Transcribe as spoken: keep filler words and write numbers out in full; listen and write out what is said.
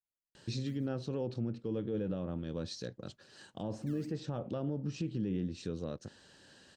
Beşinci günden sonra otomatik olarak öyle davranmaya başlayacaklar. Aslında işte şartlanma bu şekilde gelişiyor zaten.